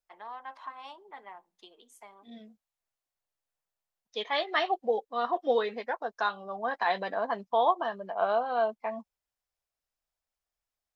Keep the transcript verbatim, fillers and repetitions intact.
là nó nó thoáng, nên là chị nghĩ sao? Ừ. Chị thấy máy hút bụi ờ, hút mùi thì rất là cần luôn á, tại mình ở thành phố mà mình ở căn